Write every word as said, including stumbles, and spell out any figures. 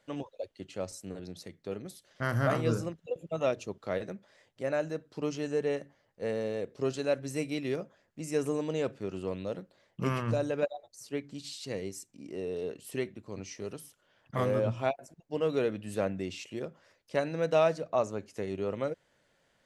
olarak geçiyor aslında bizim sektörümüz. Hı hı, Ben yazılım anladım. tarafına daha çok kaydım. Genelde projeleri, e, projeler bize geliyor. Biz yazılımını yapıyoruz onların. Hı, Ekiplerle beraber sürekli iç içeyiz. e, sürekli konuşuyoruz. E, anladım. Hayatım buna göre bir düzende işliyor. Kendime daha az vakit ayırıyorum.